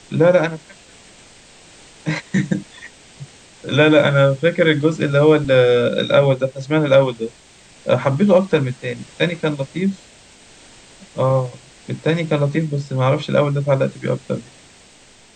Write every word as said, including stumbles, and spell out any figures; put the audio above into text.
لا لا انا لا لا انا فاكر الجزء اللي هو ال- الاول ده، احنا سمعنا الاول ده. آه، حبيته اكتر من التاني. التاني كان لطيف. اه التاني كان لطيف، بس ما اعرفش الاول ده اتعلقت بيه اكتر.